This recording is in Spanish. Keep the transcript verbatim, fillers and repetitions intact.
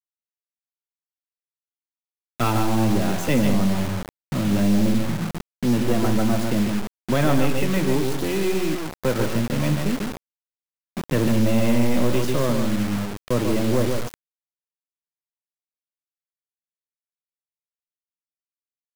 Ah, ya, sí, no, no, online me demanda más tiempo. Bueno, a mí que me guste, pues recientemente terminé Horizon Forbidden West.